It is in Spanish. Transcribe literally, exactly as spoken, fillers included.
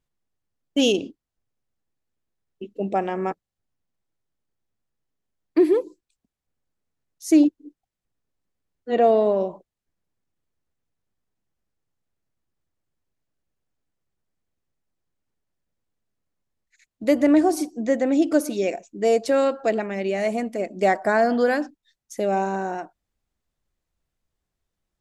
Sí, y con Panamá. Ujú, sí, pero desde México, sí- desde México sí llegas. De hecho, pues la mayoría de gente de acá de Honduras se va